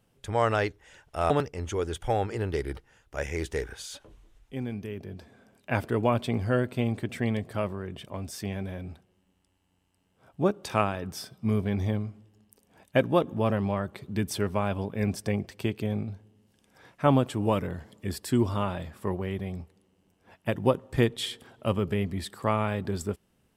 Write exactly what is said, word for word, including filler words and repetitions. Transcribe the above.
Tomorrow night, uh, enjoy this poem, Inundated, by Hayes Davis. Inundated, after watching Hurricane Katrina coverage on C N N. What tides move in him? At what watermark did survival instinct kick in? How much water is too high for wading? At what pitch of a baby's cry does the